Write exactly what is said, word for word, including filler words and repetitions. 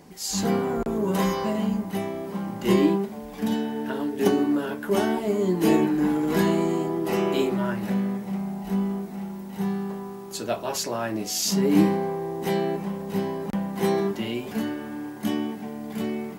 It's sorrow and pain, deep. I'm doing my crying in the rain. E minor. So that last line is C, D,